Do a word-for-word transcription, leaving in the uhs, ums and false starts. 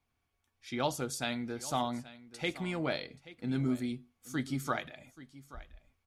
She also sang the song "Take Me Away" in the movie Freaky Friday.